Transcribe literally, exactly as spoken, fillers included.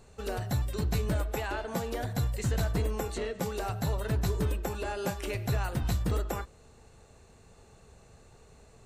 दो दिन प्यार मैया तीसरा दिन मुझे भूला और गुल गुला लखे गाल तोर